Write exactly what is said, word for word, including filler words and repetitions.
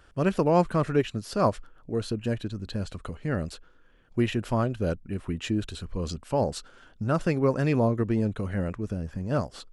But if the law of contradiction itself were subjected to the test of coherence, we should find that, if we choose to suppose it false, nothing will any longer be incoherent with anything else.